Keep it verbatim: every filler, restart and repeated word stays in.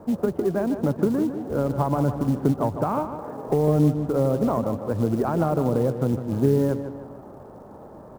solche Events, natürlich. Äh, ein paar meiner Studis sind auch da. Und äh, genau, dann sprechen wir über die Einladung oder jetzt, wenn ich sie sehe,